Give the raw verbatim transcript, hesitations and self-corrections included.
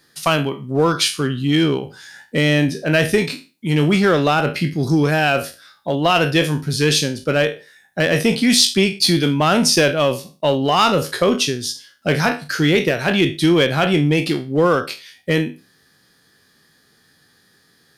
find what works for you. And, and I think, you know, we hear a lot of people who have a lot of different positions, but I, I think you speak to the mindset of a lot of coaches. Like, how do you create that? How do you do it? How do you make it work? And